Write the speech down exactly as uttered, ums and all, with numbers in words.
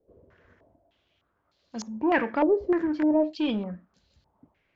Сбер, у кого сегодня день рождения?